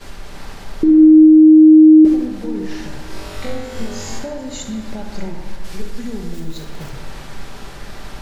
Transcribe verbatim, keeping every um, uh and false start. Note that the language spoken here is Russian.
Больше. Это сказочный патрон. Люблю музыку.